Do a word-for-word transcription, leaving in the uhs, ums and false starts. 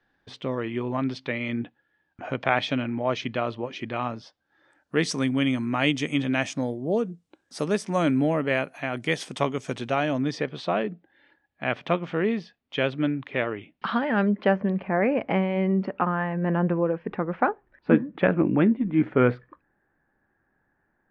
story, you'll understand her passion and why she does what she does. Recently winning a major international award. So let's learn more about our guest photographer today on this episode. Our photographer is Jasmine Cowrie. Hi, I'm Jasmine Cowrie and I'm an underwater photographer. So Jasmine, when did you first